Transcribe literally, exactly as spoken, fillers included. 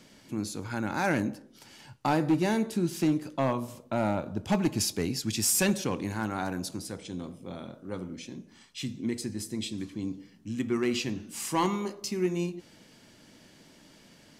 influence of Hannah Arendt, I began to think of uh, the public space, which is central in Hannah Arendt's conception of uh, revolution. She makes a distinction between liberation from tyranny